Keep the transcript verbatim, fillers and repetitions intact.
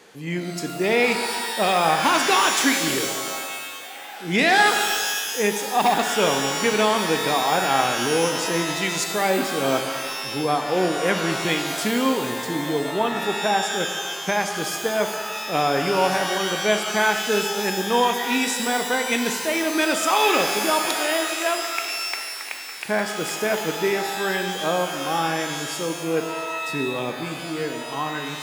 You today, uh, how's God treating you? Yeah, it's awesome. Give it on to God, our Lord and Savior Jesus Christ, uh, who I owe everything to, and to your wonderful pastor, Pastor Steph. Uh, you all have one of the best pastors in the Northeast, matter of fact, in the state of Minnesota. Can y'all put your hands together? Pastor Steph, a dear friend of mine, and it's so good to uh, be here and honor each